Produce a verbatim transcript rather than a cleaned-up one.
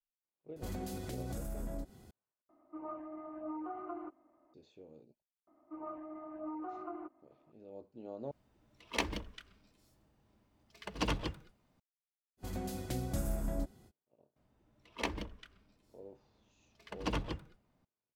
Oui, non, mais c'est sûr, certain. C'est sûr. euh, ouais. Ils ont tenu un an. Oh, oh,